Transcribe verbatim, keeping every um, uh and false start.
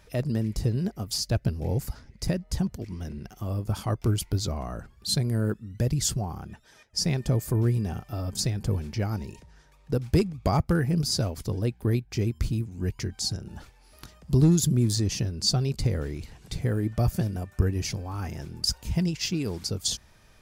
Edmonton of Steppenwolf, Ted Templeman of Harper's Bazaar, singer Betty Swan, Santo Farina of Santo and Johnny, the Big Bopper himself, the late great J P Richardson, blues musician Sonny Terry, Terry Buffin of British Lions, Kenny Shields of